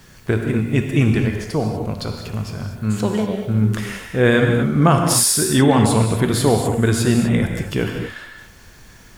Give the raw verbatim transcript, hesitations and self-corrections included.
Det är ett, in, ett indirekt tvång på något sätt kan man säga. Mm. Så blir det. Mm. Eh, Mats Johansson, filosof och medicinetiker.